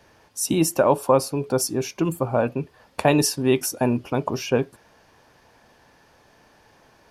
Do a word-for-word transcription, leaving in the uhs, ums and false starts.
Sie ist der Auffassung, dass ihr Stimmverhalten keineswegs ein Blankoscheck